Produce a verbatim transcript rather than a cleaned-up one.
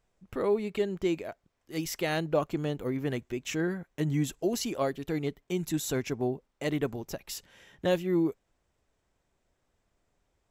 Pro, you can take a, a scanned document or even a picture and use O C R to turn it into searchable, editable text. Now, if you